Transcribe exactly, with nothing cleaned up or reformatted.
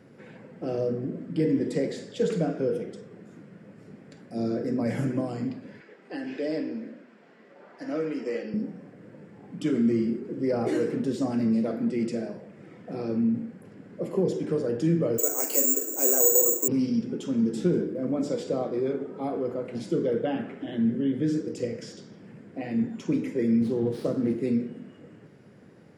um, getting the text just about perfect uh, in my own mind, and then, and only then, doing the, the artwork and designing it up in detail. Um, of course, because I do both, I can allow a lot of bleed between the two. And once I start the artwork, I can still go back and revisit the text and tweak things or suddenly think,